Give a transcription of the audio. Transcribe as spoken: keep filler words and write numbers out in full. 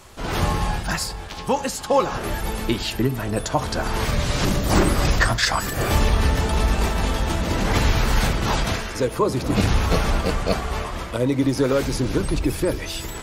Was? Wo ist Tola? Ich will meine Tochter. Komm schon. Seid vorsichtig. Einige dieser Leute sind wirklich gefährlich.